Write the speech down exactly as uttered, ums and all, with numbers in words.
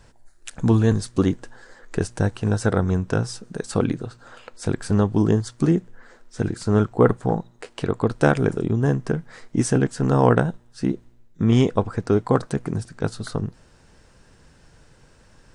Boolean Split, que está aquí en las herramientas de sólidos. Selecciono Boolean Split, selecciono el cuerpo que quiero cortar, le doy un Enter y selecciono ahora, ¿sí?, mi objeto de corte, que en este caso son